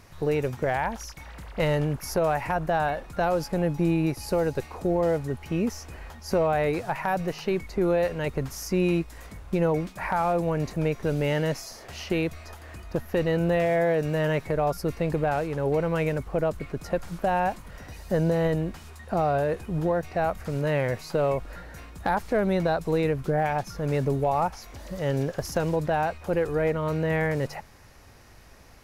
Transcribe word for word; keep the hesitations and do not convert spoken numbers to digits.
blade of grass. And so I had that, that was going to be sort of the core of the piece. So I, I had the shape to it, and I could see, you know, how I wanted to make the Manus shaped to fit in there. And then I could also think about, you know, what am I going to put up at the tip of that? And then uh, worked out from there. So after I made that blade of grass, I made the wasp and assembled that, put it right on there, and attached